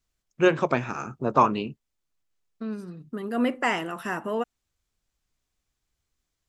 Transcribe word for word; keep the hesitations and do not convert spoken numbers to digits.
เลื่อนเข้าไปหาแล้วตอนนี้ อืมมันก็ไม่แปลกหรอกค่ะเพราะว่า